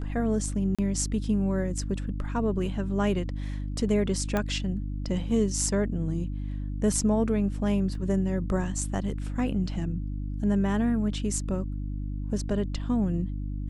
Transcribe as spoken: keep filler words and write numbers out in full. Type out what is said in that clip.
perilously near speaking words which would probably have lighted, to their destruction, to his certainly, the smoldering flames within their breasts, that it frightened him, and the manner in which he spoke was but a tone